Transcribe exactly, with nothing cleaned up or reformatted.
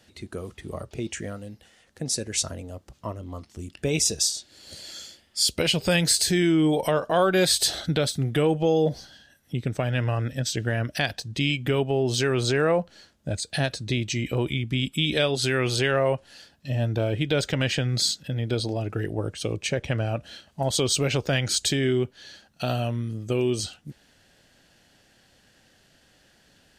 to go to our Patreon and consider signing up on a monthly basis. Special thanks to our artist, Dustin Goebel. You can find him on Instagram at d goebel zero zero. That's at D G O E B E L zero zero. And uh, he does commissions, and he does a lot of great work, so check him out. Also, special thanks to um, those